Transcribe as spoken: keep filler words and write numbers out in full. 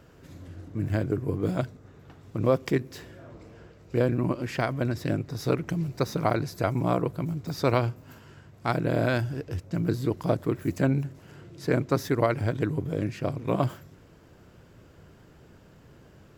من هذا الوباء، ونؤكد بأن شعبنا سينتصر كما انتصر على الاستعمار وكما انتصر على التمزقات والفتن، سينتصر على هذا الوباء إن شاء الله.